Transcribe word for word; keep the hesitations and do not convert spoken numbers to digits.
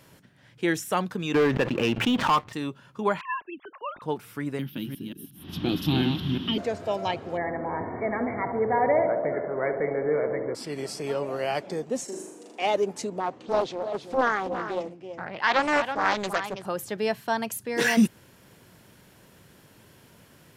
Here's some commuters that the A P talked to who were happy to quote-unquote free their faces. It's about time. I just don't like wearing a mask, and I'm happy about it. I think it's the right thing to do. I think the C D C overreacted. This is adding to my pleasure of flying again. again. All right, I don't know if flying is like supposed to be a fun experience.